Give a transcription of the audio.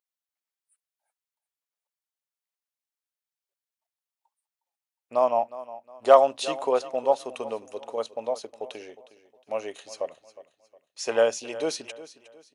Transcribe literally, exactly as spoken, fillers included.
Non, non. Garantie correspondance autonome. Votre correspondance est protégée. Moi, j'ai écrit ça là. C'est la- c'est les deux, si tu